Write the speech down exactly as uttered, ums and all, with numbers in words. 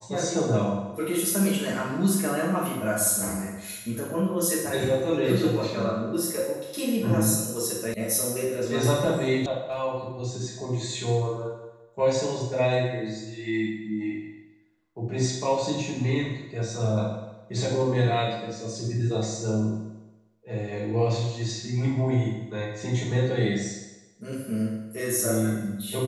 Sensacional. Porque justamente, né, a música ela é uma vibração, né, então quando você está ali Exatamente, vibrando com aquela Alexandre. música, o que que Uhum. vibração você está eh, são letras mais Exatamente, tal que você se condiciona, quais são os drivers e e o principal sentimento que essa esse aglomerado, que essa civilização, eh, gosta de se imbuir, né, que sentimento é esse? Uhum, E exatamente. eu